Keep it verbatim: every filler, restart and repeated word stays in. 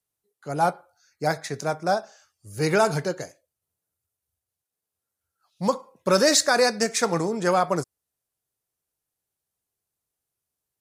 कला या क्षेत्रातला वेगळा घटक आहे. मग प्रदेश कार्याध्यक्ष म्हणून जेव्हा आपण